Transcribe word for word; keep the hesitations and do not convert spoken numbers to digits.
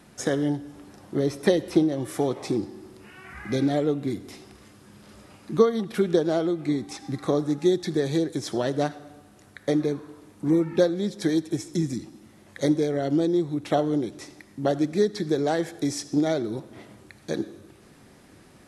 seven, verse thirteen and fourteen, the narrow gate. Going through the narrow gate, because the gate to the hill is wider, and the road that leads to it is easy, and there are many who travel in it. But the gate to the life is narrow, and